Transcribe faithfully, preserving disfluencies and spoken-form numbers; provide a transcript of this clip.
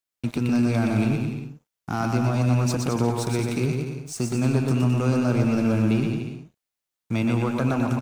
ണെങ്കിൽ ആദ്യമായി നമ്മൾ സെറ്റ് ബോക്സിലേക്ക് സിഗ്നൽ എത്തുന്നുണ്ടോ എന്നറിയുന്നതിന് വേണ്ടി മെനു ബട്ടൺ അമർത്തുക.